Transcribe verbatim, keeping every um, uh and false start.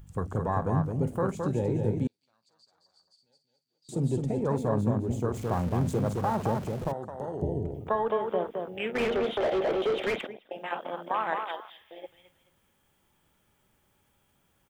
for kebabbing. But first today, the B some details on new research findings in a project called BOLD. BOLD is a new research study that just recently came out in March.